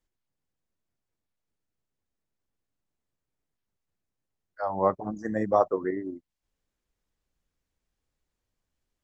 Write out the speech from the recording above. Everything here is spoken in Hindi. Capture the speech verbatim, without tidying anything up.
क्या हुआ? कौन सी नई बात हो गई?